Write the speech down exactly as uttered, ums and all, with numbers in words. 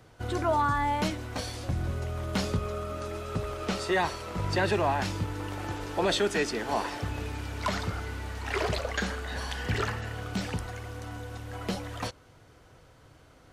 就热的。是啊，真就热的。我们小坐坐好啊。